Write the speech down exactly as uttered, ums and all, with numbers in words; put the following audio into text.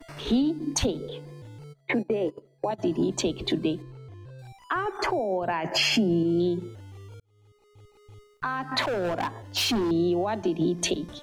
he take today? What did he take today? Atora chi. Atora chi. What did he take?